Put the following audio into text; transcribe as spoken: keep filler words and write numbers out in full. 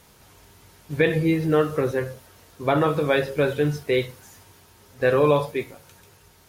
When he is not present, one of the vice presidents takes the role of Speaker.